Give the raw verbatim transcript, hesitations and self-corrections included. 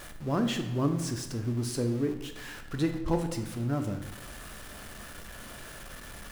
Why should one sister who was so rich predict poverty for another?